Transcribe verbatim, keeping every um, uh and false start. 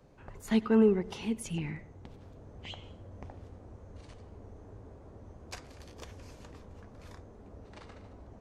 It's like when we were kids here.